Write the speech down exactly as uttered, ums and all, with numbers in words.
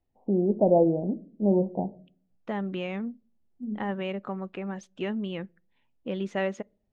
Sí, estaría bien. Me gusta. También, a ver, ¿cómo que más? Dios mío. Elizabeth